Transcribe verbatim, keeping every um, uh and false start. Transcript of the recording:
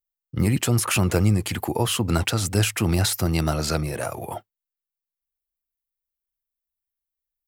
Nie licząc krzątaniny kilku osób, na czas deszczu miasto niemal zamierało.